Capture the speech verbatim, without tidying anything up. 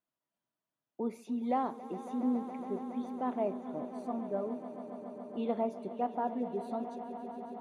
Aussi las et cynique que puisse paraître Sandow, il reste capable de sentir.